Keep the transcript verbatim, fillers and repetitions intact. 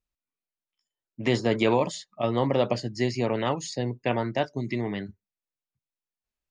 Des de llavors, el nombre de passatgers i aeronaus s'ha incrementat contínuament.